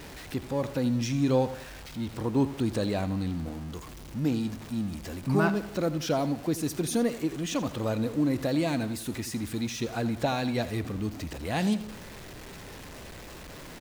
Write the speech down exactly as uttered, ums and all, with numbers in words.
che porta in giro il prodotto italiano nel mondo, made in Italy. Come Ma... traduciamo questa espressione e riusciamo a trovarne una italiana, visto che si riferisce all'Italia e ai prodotti italiani?